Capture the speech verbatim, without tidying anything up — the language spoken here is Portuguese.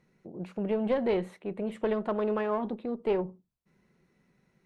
Descobri um dia desses, que tem que escolher um tamanho maior do que o teu.